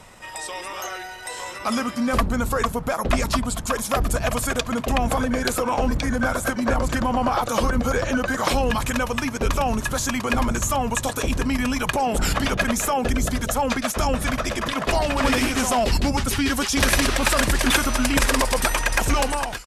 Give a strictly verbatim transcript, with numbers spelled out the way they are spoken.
I lyrically never been afraid of a battle. B I G was the greatest rapper to ever sit up in the throne. Finally made it, so the only thing that matters to me now is get my mama out the hood and put her in a bigger home. I can never leave it alone, especially when I'm in the zone. Was taught to eat the meat and leave the bones. Beat up any song, give me speed the tone, beat the stones. Anything can beat the bone when the heat is on. Move with the speed of a cheetah, speed of personic victims to the belief. I'm up, I flow them all.